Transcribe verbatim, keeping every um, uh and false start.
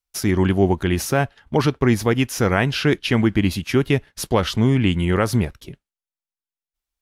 рулевого колеса может производиться раньше, чем вы пересечете сплошную линию разметки.